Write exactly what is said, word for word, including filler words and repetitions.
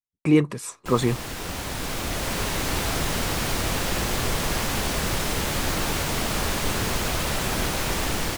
Clientes, Rocío.